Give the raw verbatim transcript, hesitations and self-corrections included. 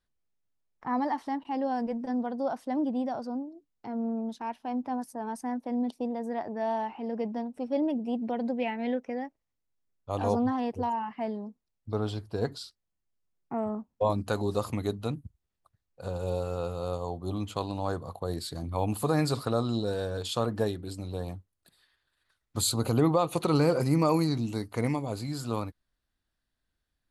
عمل افلام حلوة جدا برضو، افلام جديدة اظن. أم، مش عارفة امتى، بس مثلا فيلم الفيل الازرق ده حلو جدا، في فيلم جديد برضو بيعمله كده، اللي هو اظن هيطلع حلو. بروجكت اكس. اه. اه انتاجه ضخم جدا. آه وبيقولوا ان شاء الله ان هو يبقى كويس، يعني هو المفروض هينزل خلال آه، الشهر الجاي باذن الله يعني. بس بكلمك بقى على الفتره اللي هي القديمه قوي لكريم عبد العزيز، لو